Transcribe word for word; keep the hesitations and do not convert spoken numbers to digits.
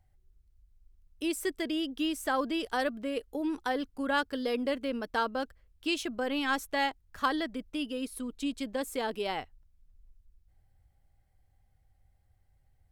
इस तरीक गी सऊदी अरब दे उम्म अल कुरा कैलेंडर दे मताबक किश ब'रें आस्तै ख'ल्ल दित्ती गेई सूची च दस्सेआ गेआ ऐ।